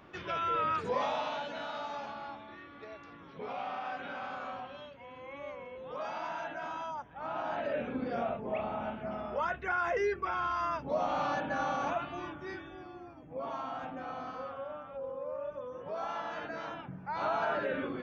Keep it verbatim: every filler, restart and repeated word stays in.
Bwana, Bwana, Bwana, haleluya Bwana. Wataimba Bwana, Bwana, Bwana, haleluya.